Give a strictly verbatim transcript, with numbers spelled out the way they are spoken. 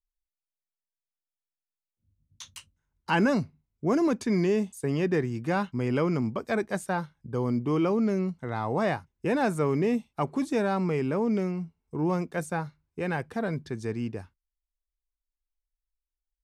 A nan, wani mutum ne sanye da riga mai launin baƙar ƙasa da wando launin rawaya, yana zaune a kujera mai launin ruwan ƙasa yana karanta jarida.